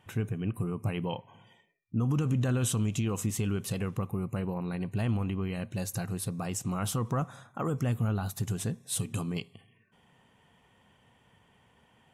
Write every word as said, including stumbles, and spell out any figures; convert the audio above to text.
through payment কৰিব পাৰিব নবোদয় বিদ্যালয় সমিতিৰ অফিচিয়েল ওয়েবসাইটৰ পৰা কৰিব পাৰিব অনলাইন এপ্লাই মন দিব ইয়াৰ এপ্লাই ষ্টাৰ্ট হৈছে বাইছ মাৰ্চৰ পৰা আৰু এপ্লাই কৰা লাষ্ট ডেট হৈছে চৈধ্য মে